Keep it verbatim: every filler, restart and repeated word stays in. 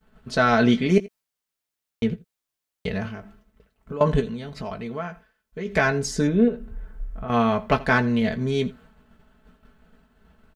จะหลีกเลี่ยงนะครับรวมถึงยังสอนอีกว่าเฮ้ยการซื้อประกันเนี่ยมี